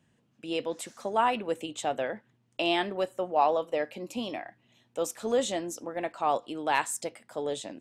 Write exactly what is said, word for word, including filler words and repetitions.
be able to collide with each other and with the wall of their container. Those collisions we're going to call elastic collisions.